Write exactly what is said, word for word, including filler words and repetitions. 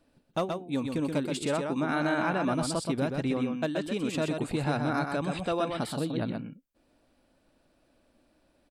أو يمكنك الاشتراك معنا على منصة باتريون التي نشارك فيها معك محتوى حصريا.